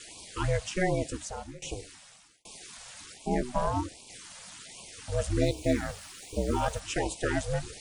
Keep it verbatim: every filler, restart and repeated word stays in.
by your chariots of salvation. For your fall was made bare, the rods of chastisement